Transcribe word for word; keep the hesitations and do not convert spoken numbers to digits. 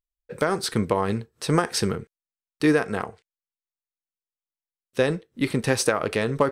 bounce combine to maximum. Do that now. Then you can test out again by